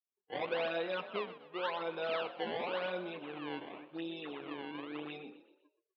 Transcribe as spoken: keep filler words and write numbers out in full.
ولا يحض على طعام المسكين